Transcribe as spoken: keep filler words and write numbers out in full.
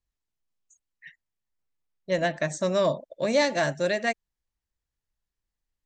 いや、なんかその、親がどれだけ